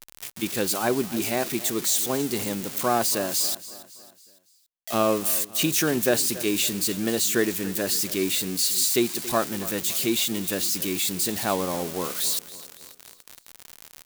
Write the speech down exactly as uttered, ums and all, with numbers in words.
because I would be happy to explain to him the process of teacher investigations, administrative investigations, State Department of Education investigations, and how it all works.